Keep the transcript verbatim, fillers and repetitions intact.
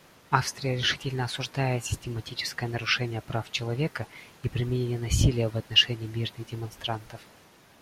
Австрия решительно осуждает систематическое нарушение прав человека и применение насилия в отношении мирных демонстрантов.